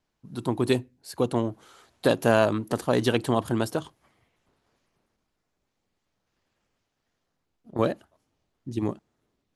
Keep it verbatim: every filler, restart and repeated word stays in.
de ton côté? C'est quoi ton... T'as, t'as, t'as travaillé directement après le master? Ouais, dis-moi.